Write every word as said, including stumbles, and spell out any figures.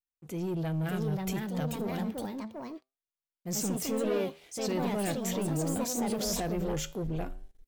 Det gillar när alla tittar på en. på en. Men som tur är så är det bara tre som rossar i vår skola.